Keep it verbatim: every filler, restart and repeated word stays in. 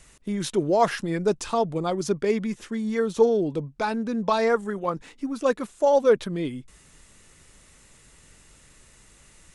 He used to wash me in the tub when I was a baby three years old, abandoned by everyone. He was like a father to me.